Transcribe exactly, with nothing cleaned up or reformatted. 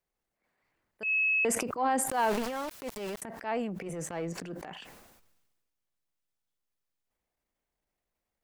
Es que cojas tu avión, que llegues acá y empieces a disfrutar.